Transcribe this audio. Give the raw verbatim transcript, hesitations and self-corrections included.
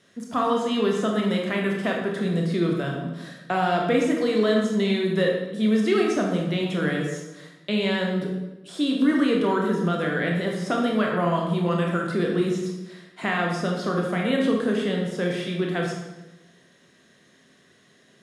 This policy was something they kind of kept between the two of them. Uh, basically, Lenz knew that he was doing something dangerous, and he really adored his mother, and if something went wrong, he wanted her to at least have some sort of financial cushion so she would have